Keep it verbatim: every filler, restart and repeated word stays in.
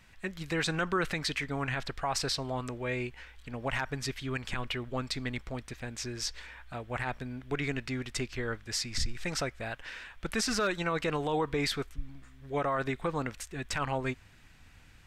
And there's a number of things that you're going to have to process along the way. You know, what happens if you encounter one too many point defenses? Uh, what happen? What are you going to do to take care of the C C? Things like that. But this is a, you know, again, a lower base with what are the equivalent of uh, Town Hall eight.